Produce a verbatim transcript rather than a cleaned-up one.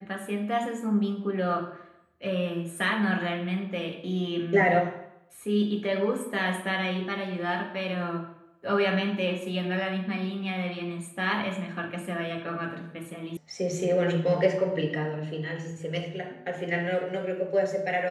el paciente haces un vínculo eh, sano realmente y claro. Sí, y te gusta estar ahí para ayudar, pero obviamente siguiendo la misma línea de bienestar es mejor que se vaya con otro especialista. Sí, sí, bueno, supongo que es complicado al final, si se mezcla, al final no, no creo que pueda separar